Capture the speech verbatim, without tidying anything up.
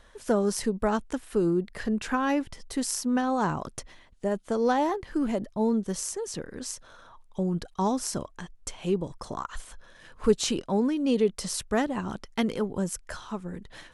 Those who brought the food contrived to smell out that the lad who had owned the scissors owned also a tablecloth, which he only needed to spread out, and it was covered